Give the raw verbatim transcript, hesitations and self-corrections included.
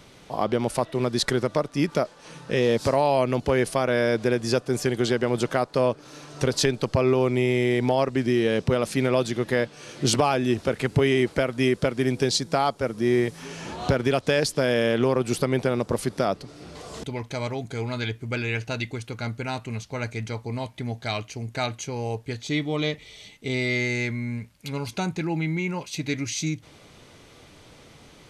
Abbiamo fatto una discreta partita, eh, però non puoi fare delle disattenzioni così. Abbiamo giocato trecento palloni morbidi e poi alla fine è logico che sbagli, perché poi perdi, perdi l'intensità, perdi, perdi la testa, e loro giustamente ne hanno approfittato. Volcavaronca è una delle più belle realtà di questo campionato, una squadra che gioca un ottimo calcio, un calcio piacevole, e nonostante l'uomo in meno siete riusciti